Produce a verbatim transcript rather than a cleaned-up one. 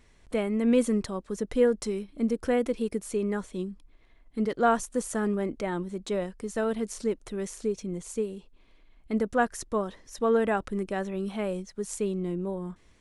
Then the mizzen-top was appealed to, and declared that he could see nothing, and at last the sun went down with a jerk as though it had slipped through a slit in the sea, and a black spot, swallowed up in the gathering haze, was seen no more.